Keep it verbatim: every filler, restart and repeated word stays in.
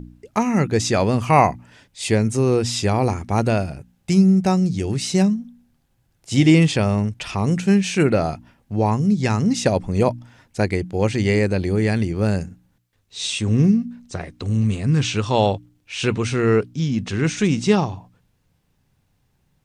第二个小问号选自小喇叭的叮当邮箱。吉林省长春市的王阳小朋友在给博士爷爷的留言里问，熊在冬眠的时候是不是一直睡觉？